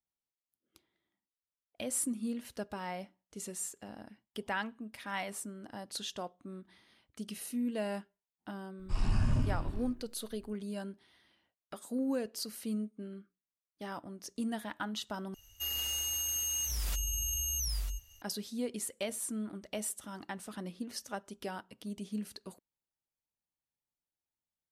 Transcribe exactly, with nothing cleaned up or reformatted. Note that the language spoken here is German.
Essen hilft dabei, dieses äh, Gedankenkreisen äh, zu stoppen, die Gefühle ähm, ja, runter zu regulieren, Ruhe zu finden, ja, und innere Anspannung. Also hier ist Essen und Essdrang einfach eine Hilfsstrategie, die hilft,